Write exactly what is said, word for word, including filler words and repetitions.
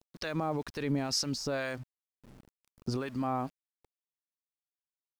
téma, o kterým já jsem se s lidma